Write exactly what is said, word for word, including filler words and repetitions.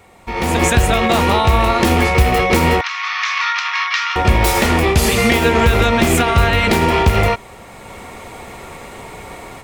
Success on the heart. Feed me the rhythm inside.